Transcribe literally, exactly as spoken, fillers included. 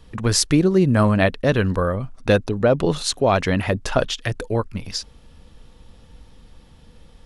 It was speedily known at Edinburgh that the rebel squadron had touched at the Orkneys.